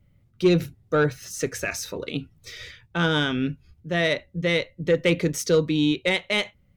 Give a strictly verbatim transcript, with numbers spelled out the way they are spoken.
give birth successfully, um, that that that they could still be, and,